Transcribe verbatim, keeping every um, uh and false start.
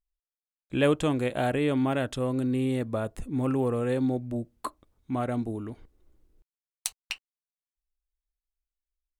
Lew tonge ariyo maratong' nie bath moluorore mobuk marambulu.